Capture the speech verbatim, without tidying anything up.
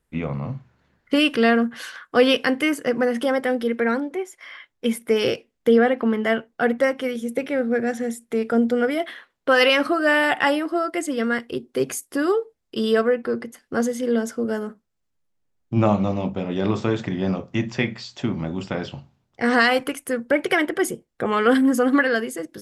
Yo, ¿no? Sí, claro. Oye, antes, eh, bueno, es que ya me tengo que ir, pero antes, este, te iba a recomendar, ahorita que dijiste que juegas, este, con tu novia, podrían jugar, hay un juego que se llama It Takes Two y Overcooked, no sé si lo has jugado. No, no, no, pero ya lo estoy escribiendo. It Takes Two, me gusta eso. Ajá, It Takes Two, prácticamente pues sí, como lo, su nombre lo dice,